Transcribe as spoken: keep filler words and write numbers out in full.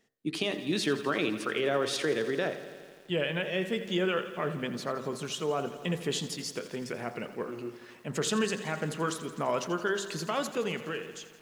You can't use your brain for eight hours straight every day. Yeah, and I think the other argument in this article is there's still a lot of inefficiencies, that things that happen at work. Mm-hmm. And for some reason, it happens worse with knowledge workers, because if I was building a bridge,